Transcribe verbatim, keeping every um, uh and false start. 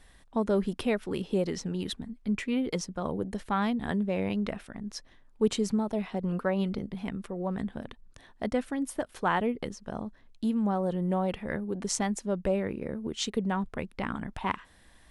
although he carefully hid his amusement and treated Isabel with the fine, unvarying deference which his mother had ingrained into him for womanhood, a deference that flattered Isabel, even while it annoyed her with the sense of a barrier which she could not break down or pass.